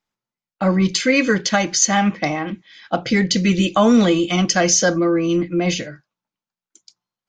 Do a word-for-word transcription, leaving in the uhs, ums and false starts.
A retriever-type sampan appeared to be the only anti-submarine measure.